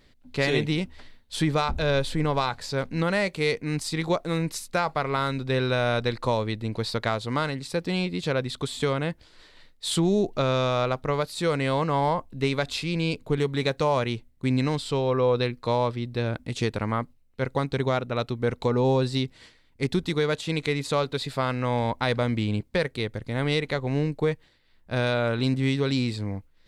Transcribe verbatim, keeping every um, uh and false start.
Kennedy sì. sui, va- uh, sui Novax. Non è che non si rigu- non sta parlando del, del Covid in questo caso, ma negli Stati Uniti c'è la discussione su uh, l'approvazione o no dei vaccini, quelli obbligatori, quindi non solo del Covid eccetera, ma per quanto riguarda la tubercolosi e tutti quei vaccini che di solito si fanno ai bambini. Perché? Perché in America comunque uh, l'individualismo,